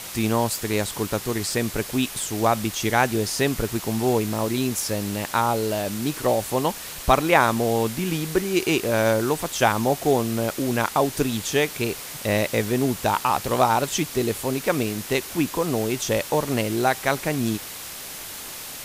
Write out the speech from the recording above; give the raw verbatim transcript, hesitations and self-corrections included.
tutti i nostri ascoltatori sempre qui su A B C Radio e sempre qui con voi, Maurinsen al microfono. Parliamo di libri e eh, lo facciamo con una autrice che eh, è venuta a trovarci telefonicamente. Qui con noi c'è Ornella Calcagni.